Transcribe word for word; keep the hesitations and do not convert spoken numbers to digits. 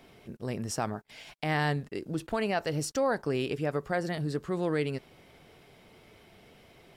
late in the summer, and it was pointing out that historically, if you have a president whose approval rating is